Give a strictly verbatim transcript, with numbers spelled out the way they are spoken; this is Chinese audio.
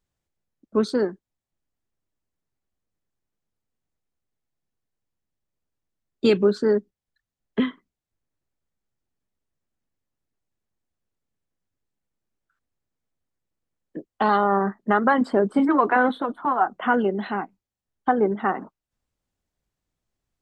不是。也不是。呃，南半球，其实我刚刚说错了，它临海，它临海。